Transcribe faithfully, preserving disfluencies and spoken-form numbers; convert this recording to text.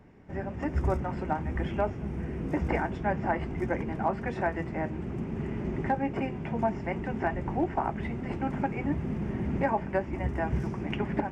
Ihren Sitzgurt noch so lange geschlossen, bis die Anschnallzeichen über ihnen ausgeschaltet werden. Kapitän Thomas Wendt und seine Crew verabschieden sich nun von Ihnen. Wir hoffen, dass Ihnen der Flug mit Lufthansa